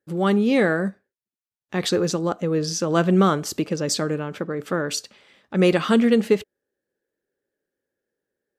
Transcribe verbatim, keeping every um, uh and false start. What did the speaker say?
one year, actually it was a, it was eleven months because I started on February first, I made one hundred fifty